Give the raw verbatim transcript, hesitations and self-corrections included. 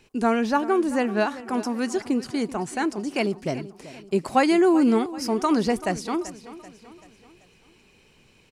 Dans le jargon des éleveurs, quand on veut dire qu'une truie est enceinte, on dit qu'elle est pleine. Et croyez-le ou non, son temps de gestation,